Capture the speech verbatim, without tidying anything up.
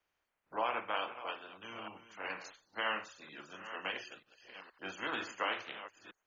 brought about by the new transparency of information is really striking.